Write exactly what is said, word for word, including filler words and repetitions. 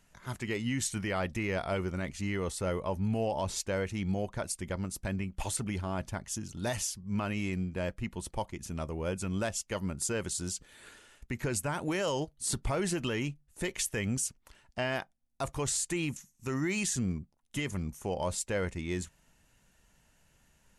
have to get used to the idea over the next year or so of more austerity, more cuts to government spending, possibly higher taxes, less money in uh, people's pockets, in other words, and less government services, because that will supposedly fix things. Uh, of course, Steve, the reason given for austerity is